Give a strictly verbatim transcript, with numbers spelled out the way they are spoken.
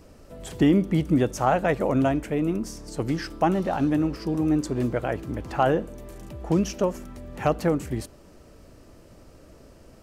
Zudem bieten wir zahlreiche Online-Trainings sowie spannende Anwendungsschulungen zu den Bereichen Metall, Kunststoff, Härte und Fließband.